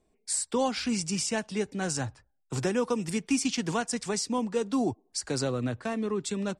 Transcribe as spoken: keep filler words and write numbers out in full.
«Сто шестьдесят лет назад, в далеком две тысячи двадцать восьмом году», сказала на камеру темнокожая